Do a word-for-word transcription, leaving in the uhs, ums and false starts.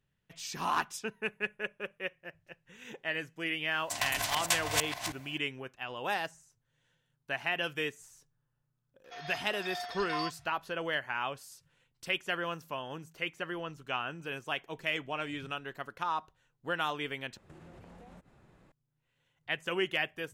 shot and is bleeding out, and on their way to the meeting with L O S, the head of this the head of this crew stops at a warehouse, takes everyone's phones, takes everyone's guns, and is like, okay, one of you is an undercover cop, we're not leaving until... And so we get this